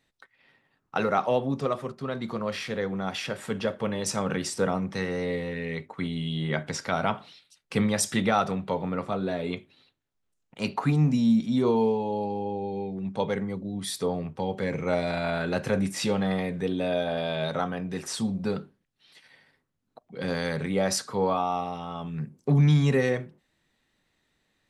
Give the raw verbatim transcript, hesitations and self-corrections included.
Allora, ho avuto la fortuna di conoscere una chef giapponese a un ristorante qui a Pescara che mi ha spiegato un po' come lo fa lei e quindi io, un po' per mio gusto, un po' per eh, la tradizione del ramen del sud, eh, riesco a mm, unire